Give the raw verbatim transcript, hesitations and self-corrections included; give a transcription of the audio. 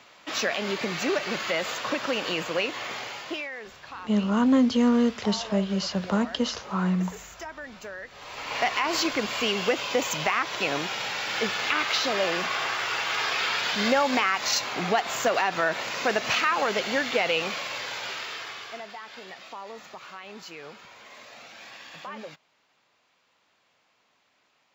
And you can do it with this quickly and easily. Here's Милана делает для своей собаки слайм. Stubborn dirt that, as you can see with this vacuum, is actually no match whatsoever for the power that you're getting in a vacuum that follows behind you. By the